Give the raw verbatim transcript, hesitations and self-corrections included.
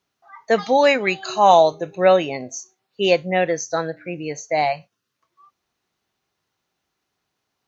The boy recalled the brilliance he had noticed on the previous day.